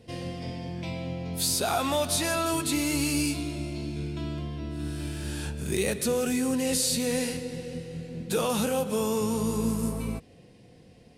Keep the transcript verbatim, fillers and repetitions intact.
V samote ľudí vietor ju nesie do hrobov.